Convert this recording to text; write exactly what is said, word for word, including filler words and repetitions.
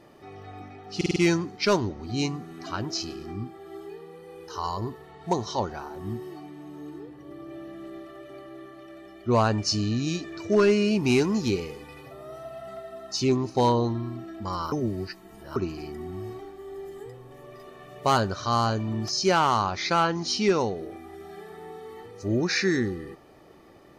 听正五音弹琴，唐·孟浩然。阮籍推明饮，清风马路林。半酣下山秀，浮世